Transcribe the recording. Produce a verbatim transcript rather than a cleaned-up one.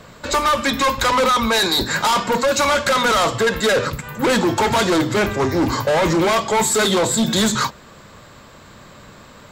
Professional video cameramen and professional cameras dey there wey go cover your event for you, or you wan come sell your C Ds